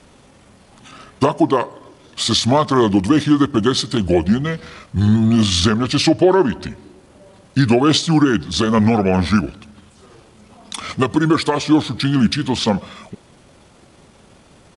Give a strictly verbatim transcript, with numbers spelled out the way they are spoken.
Tako da se smatra da do dve hiljade pedesete. godine zemlja će se oporaviti i dovesti u red za jedan normalan život. Na primjer, šta su još učinili, čitao sam